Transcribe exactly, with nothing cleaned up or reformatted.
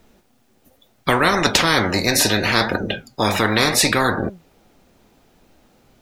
Around the time the incident happened, author Nancy Garden